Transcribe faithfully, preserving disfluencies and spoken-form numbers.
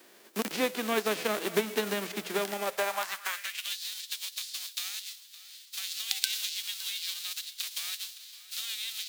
No dia que nós achamos, bem entendemos que tiver uma matéria mais importante, nós iremos ter votação à tarde, mas não iremos diminuir jornada de trabalho, não iremos